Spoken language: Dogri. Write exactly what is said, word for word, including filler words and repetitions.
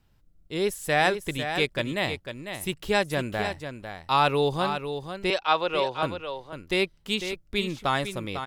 एह् सैह्‌ल तरीके कन्नै सिक्खेआ जंदा ऐ, आरोहण ते अवरोहण ते किश भिन्नताएं समेत।